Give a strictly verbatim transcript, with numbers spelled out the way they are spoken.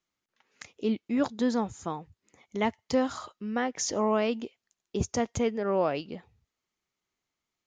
Ils eurent deux enfants, l'acteur Max Roeg et Staten Roeg.